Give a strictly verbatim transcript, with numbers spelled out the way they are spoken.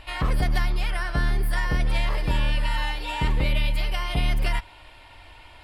Затонирован, затягли, гони. Впереди горит красный.